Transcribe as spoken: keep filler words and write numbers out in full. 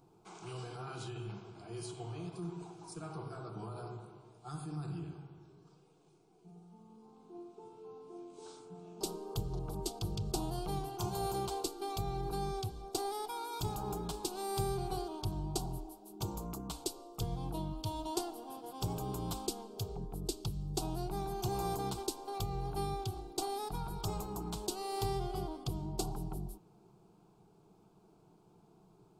Em homenagem a esse momento, será tocada agora Ave Maria.